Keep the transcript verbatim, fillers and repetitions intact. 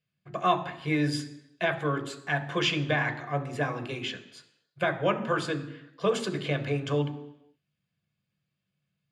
up his efforts at pushing back on these allegations. In fact, one person close to the campaign told